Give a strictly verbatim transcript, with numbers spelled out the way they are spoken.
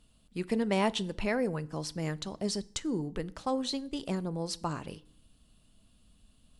You can imagine the periwinkle's mantle as a tube enclosing the animal's body.